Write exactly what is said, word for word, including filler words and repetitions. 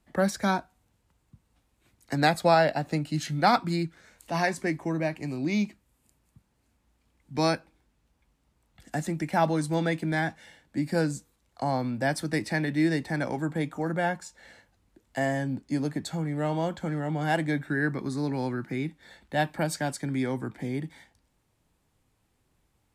Prescott. And that's why I think he should not be the highest paid quarterback in the league. But I think the Cowboys will make him that because um, that's what they tend to do. They tend to overpay quarterbacks. And you look at Tony Romo. Tony Romo had a good career but was a little overpaid. Dak Prescott's going to be overpaid.